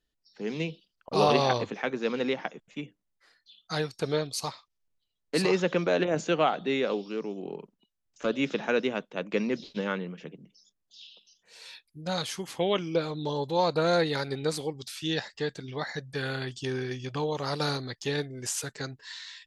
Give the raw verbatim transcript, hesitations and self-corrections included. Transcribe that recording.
فاهمني؟ هو ليه حق في الحاجه زي ما انا ليه حق فيها. ايوه تمام صح. الا صح. اذا كان بقى ليها صيغه عاديه او غيره، فدي في الحاله دي هت- هتجنبنا يعني المشاكل دي. لا شوف، هو الموضوع ده يعني الناس غلبت فيه حكاية الواحد آه، ي- يدور على مكان للسكن